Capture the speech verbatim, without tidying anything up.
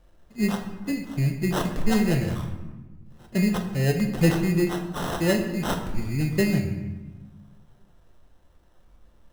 is interdisciplinaire, and its early facilitates self-experience.